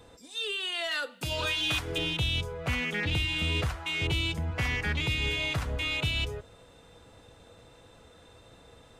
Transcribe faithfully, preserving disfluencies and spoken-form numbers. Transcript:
Yeah, boy!